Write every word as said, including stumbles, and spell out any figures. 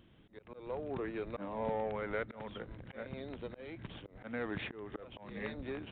Getting a little older, you know. Oh, well, that don't... That pains and aches. And that never shows up on the hinges.